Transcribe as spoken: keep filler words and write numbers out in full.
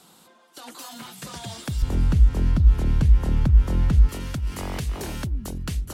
Don't call my phone.